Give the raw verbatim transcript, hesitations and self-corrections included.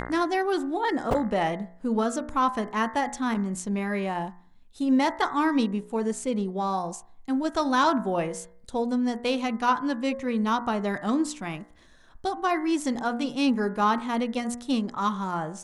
Now there was one Obed, who was a prophet at that time in Samaria. He met the army before the city walls, and with a loud voice told them that they had gotten the victory not by their own strength, but by reason of the anger God had against King Ahaz.